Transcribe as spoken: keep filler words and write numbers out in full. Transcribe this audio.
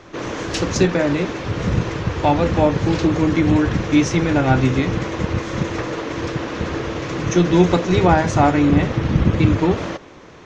सबसे पहले power cord को टू ट्वेंटी वोल्ट एसी में लगा दीजिए। जो दो पतली वायर्स आ रही हैं इनको